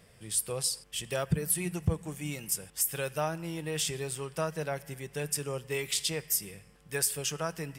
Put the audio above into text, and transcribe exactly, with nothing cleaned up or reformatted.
Hristos și de a prețui după cuviință strădaniile și rezultatele activităților de excepție desfășurate în